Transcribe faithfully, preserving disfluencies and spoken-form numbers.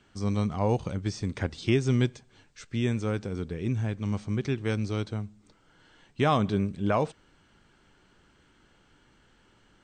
sondern auch ein bisschen Katechese mitspielen sollte, also der Inhalt nochmal vermittelt werden sollte. Ja, und im Lauf